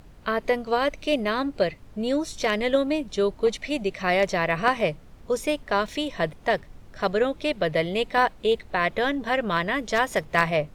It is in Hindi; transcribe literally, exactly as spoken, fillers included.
आतंकवाद के नाम पर न्यूज़ चैनलों में जो कुछ भी दिखाया जा रहा है, उसे काफी हद तक खबरों के बदलने का एक पैटर्न भर माना जा सकता है।